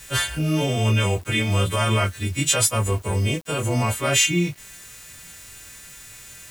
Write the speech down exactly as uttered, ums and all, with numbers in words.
Nu ne oprim doar la critici, asta vă promit. Vom afla și